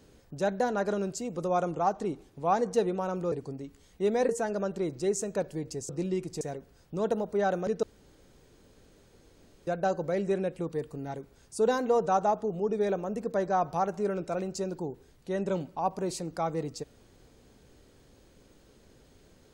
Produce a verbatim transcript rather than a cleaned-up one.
Jeddah నగరం నుంచి బుధవారం రాత్రి వాణిజ్య విమానంలో ఎరుకుంది. ఈ మేరకు విదేశాంగ మంత్రి జైశంకర్ ట్వీట్ చేసి ఢిల్లీకి చేశారు. నూట ముప్పై ఆరు మందితో జడ్డాకు బయలుదేరినట్లు పేర్కొన్నారు. సుడాన్లో దాదాపు మూడు వేల మందికి పైగా భారతీయులను తరలించేందుకు కేంద్రం ఆపరేషన్ కావేరీ